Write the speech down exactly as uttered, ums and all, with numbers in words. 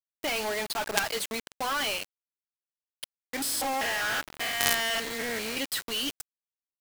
thing we're going to talk about is replying. And you read a tweet,